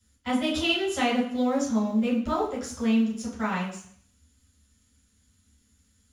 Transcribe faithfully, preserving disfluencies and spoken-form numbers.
As they came inside the Flores home, they both exclaimed in surprise.